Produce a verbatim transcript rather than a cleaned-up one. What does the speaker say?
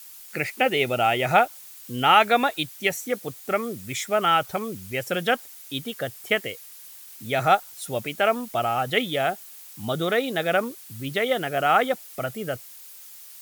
कृष्णदेवरायः नागम इत्यस्य पुत्रं विश्वनाथं व्यसृजत् इति कथ्यते, यः स्वपितरं पराजय्य मदुरैनगरं विजयनगराय प्रतिदत्।